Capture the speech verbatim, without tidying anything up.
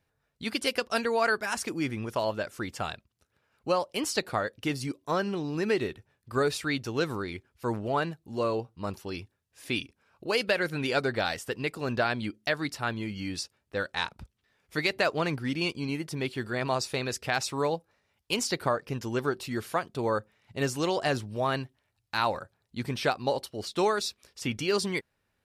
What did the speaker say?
You could take up underwater basket weaving with all of that free time. Well, Instacart gives you unlimited grocery delivery for one low monthly fee. Way better than the other guys that nickel and dime you every time you use their app. Forget that one ingredient you needed to make your grandma's famous casserole? Instacart can deliver it to your front door in as little as one hour. You can shop multiple stores, see deals in your